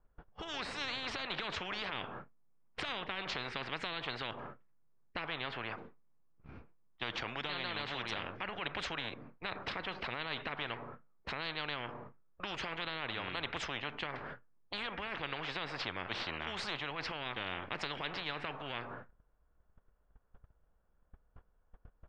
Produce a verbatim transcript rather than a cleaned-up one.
护士医生，你给我处理好，照单全收。什么照单全收？大便你要处理好，就全部都要给你们负责。啊，如果你不处理，那他就躺在那里大便哦，躺在那里尿尿哦，褥疮就在那里哦，嗯、那你不处理就这样。医院不太可能容许这种事情嘛，不行啊。护士也觉得会臭啊，对啊，啊，整个环境也要照顾啊。